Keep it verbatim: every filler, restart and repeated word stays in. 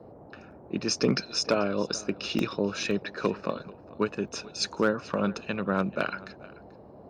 A distinct style is the keyhole-shaped kofun, with its square front and round back.